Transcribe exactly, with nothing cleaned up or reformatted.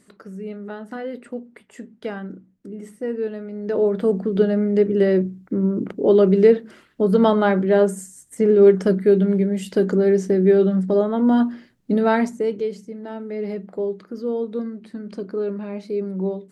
kızıyım ben. Sadece çok küçükken, lise döneminde, ortaokul döneminde bile m, olabilir. O zamanlar biraz silver takıyordum, gümüş takıları seviyordum falan ama üniversiteye geçtiğimden beri hep gold kız oldum. Tüm takılarım, her şeyim gold